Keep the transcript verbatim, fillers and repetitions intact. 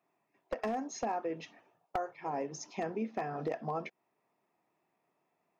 The Anne Savage archives can be found at Montreal